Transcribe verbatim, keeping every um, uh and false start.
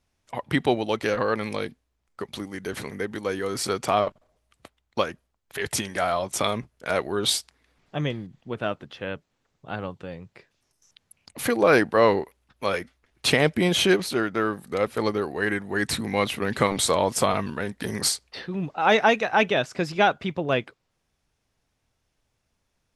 people would look at Harden like completely differently. They'd be like, "Yo, this is a top like fifteen guy all the time at worst." I mean, without the chip, I don't think. I feel like, bro, like championships, they're they're I feel like they're weighted way too much when it comes to all-time rankings. Too, I, I, gue- I guess because you got people like